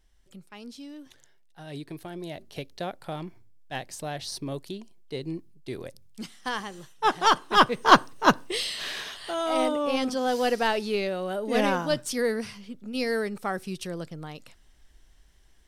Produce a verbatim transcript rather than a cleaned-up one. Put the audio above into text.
You can find you? Uh, you can find me at kick.com backslash Smokey Didn't Do It. I love that. Oh. And Angela, what about you? What yeah. are, what's your near and far future looking like?